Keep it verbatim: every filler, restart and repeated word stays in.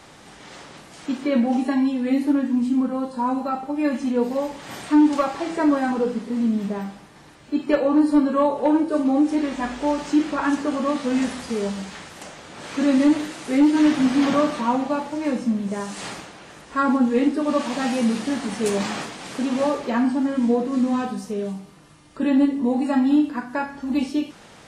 이때 모기장이 왼손을 중심으로 좌우가 포개어지려고 상부가 팔자 모양으로 비틀립니다. 이때 오른손으로 오른쪽 몸체를 잡고 지퍼 안쪽으로 돌려주세요. 그러면 왼손을 중심으로 좌우가 포개어집니다. 다음은 왼쪽으로 바닥에 눕혀주세요. 그리고 양손을 모두 놓아주세요. 그러면 모기장이 각각 두 개씩